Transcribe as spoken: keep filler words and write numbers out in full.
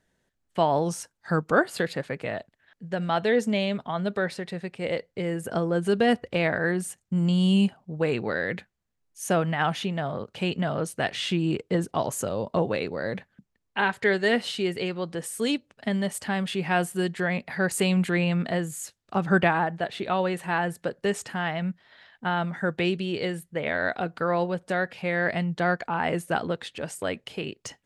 falls her birth certificate. The mother's name on the birth certificate is Elizabeth Ayres Nee Wayward. So now she knows, Kate knows that she is also a wayward. After this, she is able to sleep, and this time she has the dream, her same dream as of her dad that she always has, but this time um, her baby is there, a girl with dark hair and dark eyes that looks just like Kate.